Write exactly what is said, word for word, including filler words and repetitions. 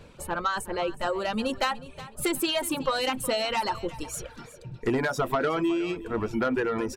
armadas a la dictadura militar, se sigue sin poder acceder a la justicia. Elena Zaffaroni, representante de la organización